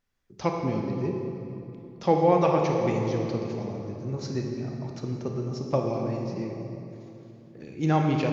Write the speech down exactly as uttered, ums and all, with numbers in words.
Tatmıyor dedi. Tavuğa daha çok benziyor tadı falan dedi. Nasıl dedim ya, atın tadı nasıl tavuğa benziyor? Ee, inanmayacak